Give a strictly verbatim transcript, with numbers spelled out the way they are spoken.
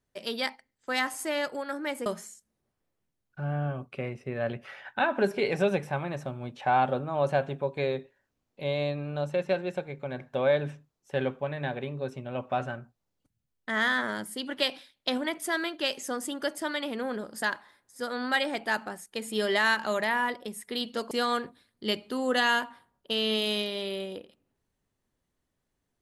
Ella fue hace unos meses. Ah, ok, sí, dale. Ah, pero es que esos exámenes son muy charros, ¿no? O sea, tipo que, eh, no sé si has visto que con el TOEFL se lo ponen a gringos y no lo pasan. Ah, sí, porque es un examen que son cinco exámenes en uno, o sea, son varias etapas, que si ola- oral, escrito, corrección, lectura, eh,